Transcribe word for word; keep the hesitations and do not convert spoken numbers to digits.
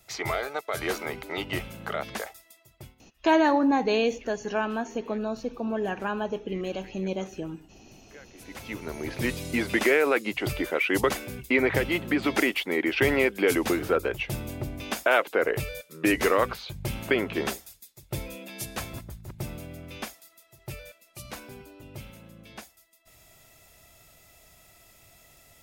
Максимально полезной книги кратко. Cada una de estas ramas se conoce como la rama de primera generación. Как эффективно мыслить, избегая логических ошибок и находить безупречные решения для любых задач. Авторы: Big Rocks Thinking.